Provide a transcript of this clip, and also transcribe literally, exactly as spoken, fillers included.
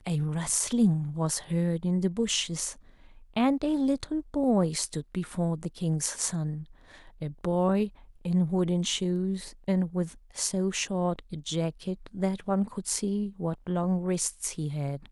A rustling was heard in the bushes, and a little boy stood before the king's son, a boy in wooden shoes and with so short a jacket that one could see what long wrists he had.